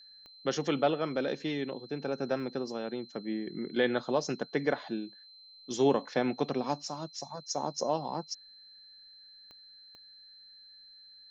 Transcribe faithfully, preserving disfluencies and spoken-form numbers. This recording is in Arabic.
بشوف البلغم بلاقي فيه نقطتين ثلاثه دم كده صغيرين، فبي... لان خلاص انت بتجرح ال- زورك، فاهم، من كتر العطس عطس عطس عطس اه عطس.